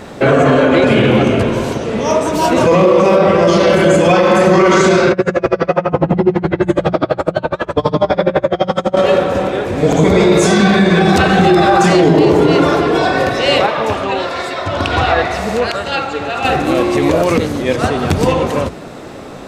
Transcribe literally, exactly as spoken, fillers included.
Тимур и Арсений.